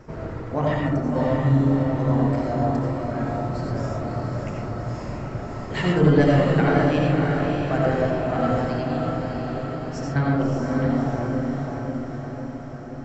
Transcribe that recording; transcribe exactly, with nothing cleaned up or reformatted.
ورحمة الله وبركاته. Alhamdulillah rabbil alamin. Pada malam hari ini senang bertemu